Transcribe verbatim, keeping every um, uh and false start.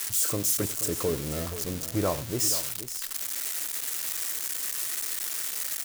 Så kan du splitte akkordene sånn gradvis.